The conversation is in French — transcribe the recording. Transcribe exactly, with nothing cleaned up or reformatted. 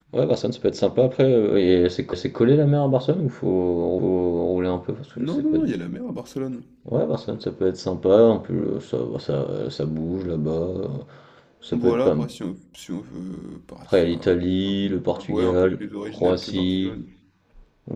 Ouais, Barcelone, ça peut être sympa. Après, euh, et c'est c'est collé la mer à Barcelone ou faut, faut rouler un peu parce que je Non, sais non, pas non, il y a du. la mer à Barcelone. Ouais, Barcelone, ça peut être sympa. En plus, euh, ça, ça, ça bouge là-bas. euh, Ça peut être Voilà, pas mal. après, si on, si on veut Après, il y a partir un, l'Italie, le un- ouais, un peu Portugal, plus original que Croatie. Barcelone.